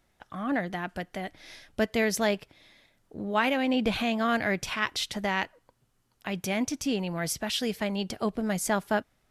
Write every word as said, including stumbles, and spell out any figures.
honor that, but that, but there's like, why do I need to hang on or attach to that identity anymore? Especially if I need to open myself up